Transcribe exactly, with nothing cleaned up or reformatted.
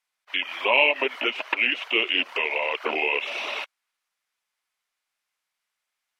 Im Namen des Priesterimperators.